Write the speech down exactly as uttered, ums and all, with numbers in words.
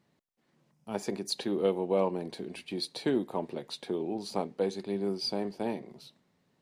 I think it's too overwhelming to introduce two complex tools that basically do the same things.